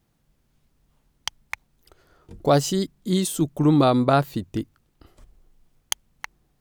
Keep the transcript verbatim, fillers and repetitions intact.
Kwasi i sukulu mbamba fiti.